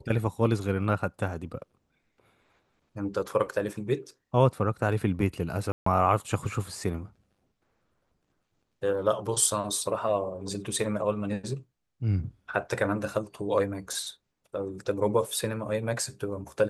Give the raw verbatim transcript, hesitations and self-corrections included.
مختلفة خالص غير انها خدتها دي بقى. انت اتفرجت عليه في البيت؟ اه اتفرجت عليه في البيت للأسف، ما عرفتش اخشه في السينما. آه لا، بص انا الصراحه نزلته سينما اول ما نزل. امم. حتى كمان دخلته اي ماكس. التجربه في سينما اي ماكس بتبقى مختلفه